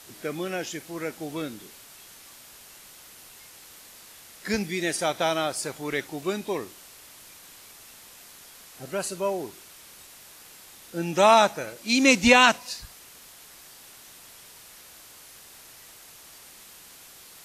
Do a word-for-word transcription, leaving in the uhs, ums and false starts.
Dă mână și fură cuvântul. Când vine Satana să fure cuvântul? Ar vrea să vă aud. Îndată, imediat.